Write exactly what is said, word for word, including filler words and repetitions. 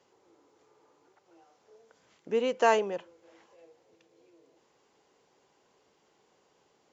бери таймер